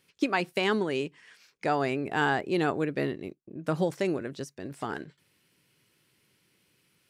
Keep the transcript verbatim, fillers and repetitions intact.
keep my family going, uh, you know, it would have been, the whole thing would have just been fun.